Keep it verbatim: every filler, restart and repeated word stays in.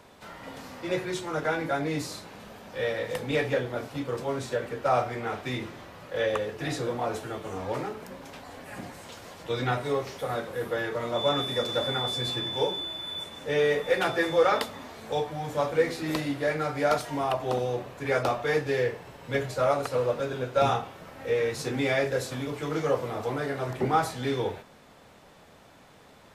Είναι χρήσιμο να κάνει κανείς ε, μια διαλυματική προπόνηση αρκετά δυνατή ε, τρεις εβδομάδες πριν από τον αγώνα. Το δυνατό, επαναλαμβάνω ότι για τον καθένα μας είναι σχετικό. Ε, ένα τέμπορα, όπου θα τρέξει για ένα διάστημα από τριάντα πέντε μέχρι σαράντα με σαράντα πέντε λεπτά ε, σε μία ένταση λίγο πιο γρήγορα από τον αγώνα, για να δοκιμάσει λίγο